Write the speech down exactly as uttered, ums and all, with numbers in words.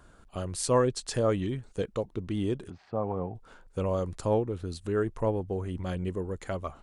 I am sorry to tell you that Doctor Beard is so ill that I am told it is very probable he may never recover.